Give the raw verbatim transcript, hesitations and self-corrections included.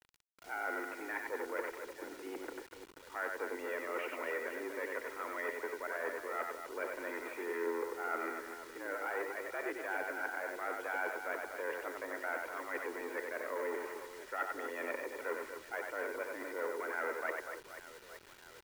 um, connected with some deep parts of me emotionally. The music of Tom Waits is what I grew up listening to. Um, you know, I, I studied jazz and I love jazz, but there's something about Tom Waits' music that always struck me, and it, it sort of, I started listening to it when I was like